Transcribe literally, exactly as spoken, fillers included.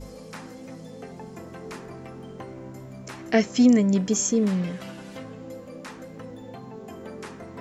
афина не беси меня